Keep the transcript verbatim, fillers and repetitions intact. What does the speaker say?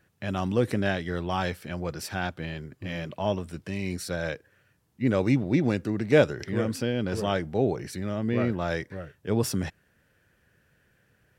and I'm looking at your life and what has happened mm-hmm. and all of the things that, you know, we we went through together. You right. know what I'm saying? It's right. like boys, you know what I mean? Right. Like right. it was some